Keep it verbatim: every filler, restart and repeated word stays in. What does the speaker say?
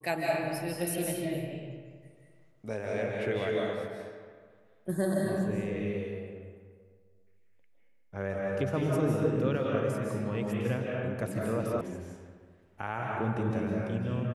encanta, soy Resident Evil. Dale, a ver, yo igual. Dice, a ver, ¿qué famoso director aparece como extra en casi todas sus? A. Quentin Tarantino.